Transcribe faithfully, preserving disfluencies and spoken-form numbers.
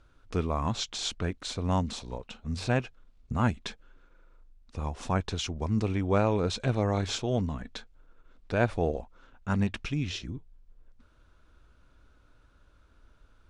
The last spake Sir Launcelot, and said, Knight, thou fightest wonderly well as ever I saw knight. Therefore, an it please you,